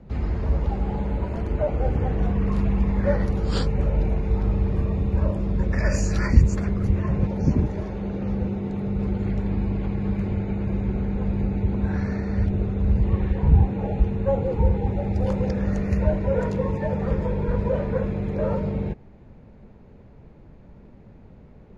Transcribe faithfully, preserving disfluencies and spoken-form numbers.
Красавец такой.